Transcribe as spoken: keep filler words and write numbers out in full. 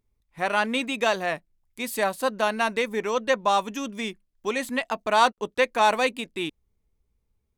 ਹੈਰਾਨੀ ਦੀ ਗੱਲ ਹੈ ਕਿ ਸਿਆਸਤਦਾਨਾਂ ਦੇ ਵਿਰੋਧ ਦੇ ਬਾਵਜੂਦ ਵੀ ਪੁਲਿਸ ਨੇ ਅਪਰਾਧ ਉੱਤੇ ਕਾਰਵਾਈ ਕੀਤੀ।